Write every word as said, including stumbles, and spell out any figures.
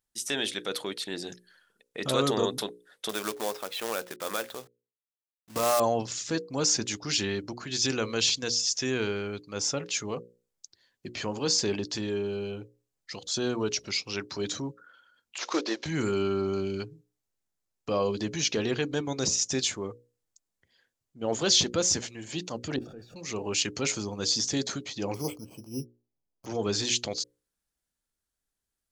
testé, mais je l'ai pas trop utilisé. Et toi, Ah ouais, bah, ton, ton, ton développement en traction, là, t'es pas mal, toi? bah, en fait, moi, c'est du coup, j'ai beaucoup utilisé la machine assistée euh, de ma salle, tu vois. Et puis en vrai, c'est, elle était, euh, genre, tu sais, ouais, tu peux changer le poids et tout. Du coup, au début, euh, bah, au début, je galérais même en assisté, tu vois. Mais en vrai, je sais pas, c'est venu vite un peu les tractions. Genre, je sais pas, je faisais en assisté et tout. Et puis un jour, je me suis dit, bon, vas-y, je tente.